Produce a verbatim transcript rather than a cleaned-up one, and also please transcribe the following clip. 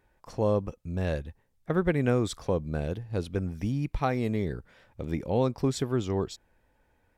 Club Med. Everybody knows Club Med has been the pioneer of the all-inclusive resorts.